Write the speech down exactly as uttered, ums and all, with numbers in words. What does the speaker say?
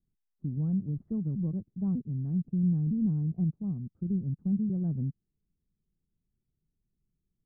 One with Silver Bullet die in nineteen ninety-nine and Plum Pretty in twenty eleven.